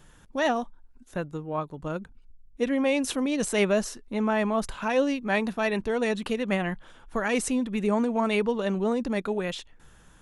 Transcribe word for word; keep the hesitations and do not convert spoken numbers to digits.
Well, said the Wogglebug, it remains for me to say this in my most highly magnified and thoroughly educated manner, for I seem to be the only one able and willing to make a wish.